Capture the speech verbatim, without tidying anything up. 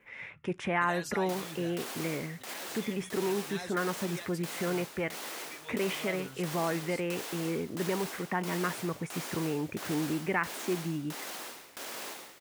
che c'è altro e le, tutti gli strumenti sono a nostra disposizione per crescere, evolvere e dobbiamo sfruttarli al massimo questi strumenti, quindi grazie di